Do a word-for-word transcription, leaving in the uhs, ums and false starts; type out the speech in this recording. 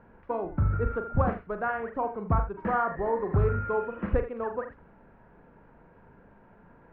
It's a quest, but I ain't talking about the tribe, bro. The wait is over, taking over.